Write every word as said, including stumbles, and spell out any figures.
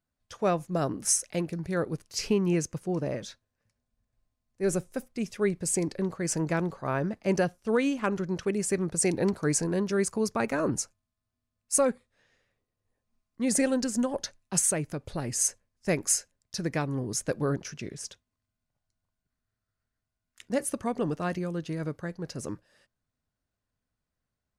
twelve months and compare it with ten years before that, there was a fifty-three percent increase in gun crime and a three hundred twenty-seven percent increase in injuries caused by guns. So, New Zealand is not a safer place thanks to the gun laws that were introduced. That's the problem with ideology over pragmatism.